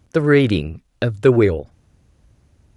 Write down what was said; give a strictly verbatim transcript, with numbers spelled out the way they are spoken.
The reading of the will.